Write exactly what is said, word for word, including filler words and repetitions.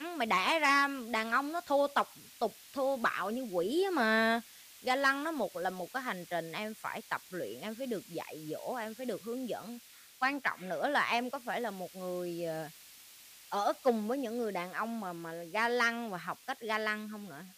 mày đẻ ra đàn ông nó thô tục tục thô bạo như quỷ mà. Ga lăng nó một là một cái hành trình em phải tập luyện, em phải được dạy dỗ, em phải được hướng dẫn. Quan trọng nữa là em có phải là một người ở cùng với những người đàn ông mà mà ga lăng và học cách ga lăng không nữa.